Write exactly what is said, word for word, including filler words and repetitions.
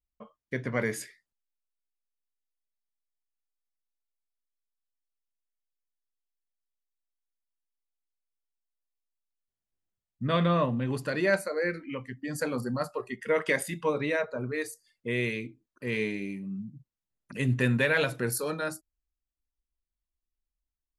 ¿Qué te parece? No, no, me gustaría saber lo que piensan los demás porque creo que así podría tal vez eh, eh, entender a las personas.